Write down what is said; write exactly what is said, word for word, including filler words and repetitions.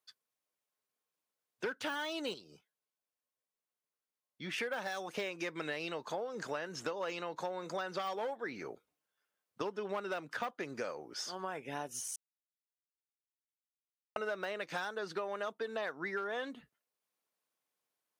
They're tiny. You sure the hell can't give them an anal colon cleanse. They'll anal colon cleanse all over you. They'll do one of them cup and goes. Oh, my God. One of them anacondas going up in that rear end.